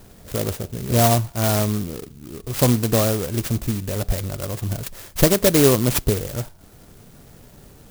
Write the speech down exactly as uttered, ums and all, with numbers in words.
Ja, um, som det då är liksom tid eller pengar eller vad som helst. Säkert är det ju med spel.